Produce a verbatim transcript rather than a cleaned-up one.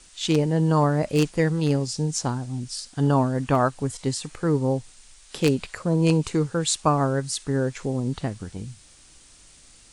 She and Honora ate their meals in silence, Honora dark with disapproval, Kate clinging to her spar of spiritual integrity.